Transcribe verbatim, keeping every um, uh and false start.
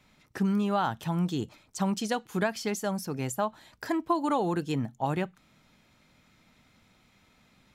금리와 경기, 정치적 불확실성 속에서 큰 폭으로 오르긴 어렵다.